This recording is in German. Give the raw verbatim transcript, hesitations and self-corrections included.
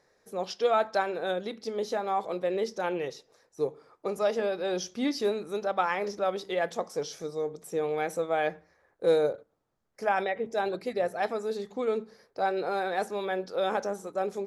noch stört, dann äh, liebt die mich ja noch und wenn nicht, dann nicht. So. Und solche äh, Spielchen sind aber eigentlich, glaube ich, eher toxisch für so Beziehungen, weißt du, weil äh, klar merke ich dann, okay, der ist eifersüchtig, cool und dann äh, im ersten Moment äh, hat das dann funktioniert.